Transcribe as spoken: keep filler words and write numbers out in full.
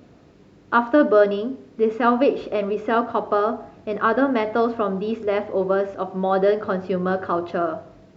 after burning they salvage and resell copper and other metals from these leftovers of modern consumer culture